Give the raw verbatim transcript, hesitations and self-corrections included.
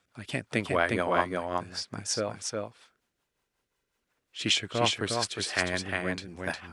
I can't think I can't why think I go why on, I go on this myself. myself. She shook she off her sister's hand and went, and went